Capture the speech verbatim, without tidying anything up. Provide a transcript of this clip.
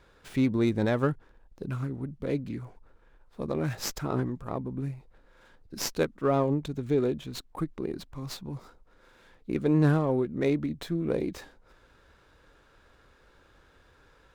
feebly than ever, "then I would beg you, for the last time probably, to step round to the village as quickly as possible. Even now it may be too late."